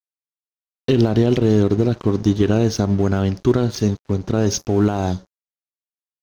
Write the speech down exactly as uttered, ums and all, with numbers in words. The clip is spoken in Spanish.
El área alrededor de la cordillera de San Buenaventura se encuentra despoblada.